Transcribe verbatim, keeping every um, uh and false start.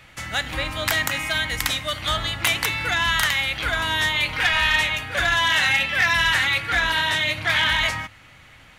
Unfaithful and dishonest, he will only make you cry, cry, cry, cry, cry, cry, cry.